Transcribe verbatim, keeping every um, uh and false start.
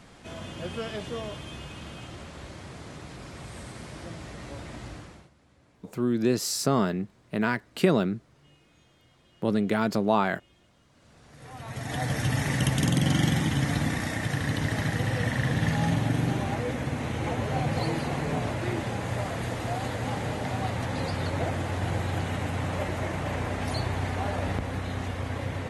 Eso, eso. Through this son and I kill him, well, then God's a liar.